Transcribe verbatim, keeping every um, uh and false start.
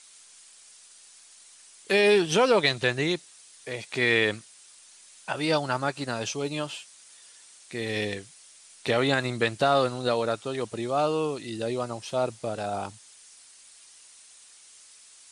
Eh, yo lo que entendí es que había una máquina de sueños que, que habían inventado en un laboratorio privado y la iban a usar para,